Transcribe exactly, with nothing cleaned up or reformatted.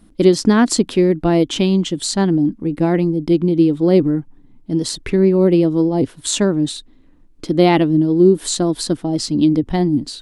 It is not secured by a change of sentiment regarding the dignity of labor and the superiority of a life of service to that of an aloof, self-sufficing independence.